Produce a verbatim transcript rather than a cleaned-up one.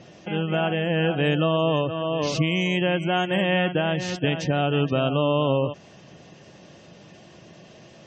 وره ولا شیر زن دشت کربلا